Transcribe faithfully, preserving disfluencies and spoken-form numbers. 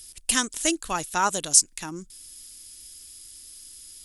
Can't think why Father doesn't come.